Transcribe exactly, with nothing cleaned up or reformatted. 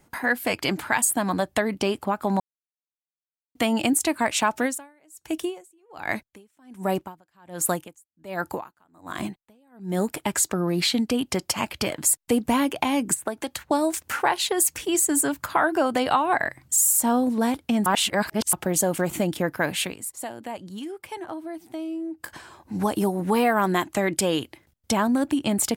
Perfect. Impress them on the third date guacamole thing. Instacart shoppers are as picky as you are. They find ripe avocados like it's their guac on the line. They are milk expiration date detectives. They bag eggs like the twelve precious pieces of cargo they are. So let Instacart shoppers overthink your groceries so that you can overthink what you'll wear on that third date. Download the Instacart